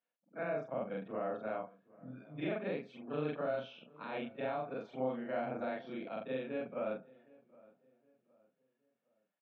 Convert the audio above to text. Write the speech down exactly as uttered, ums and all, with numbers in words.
That's probably been two hours now. The update's really fresh. I doubt that Swagger guy has actually updated it, but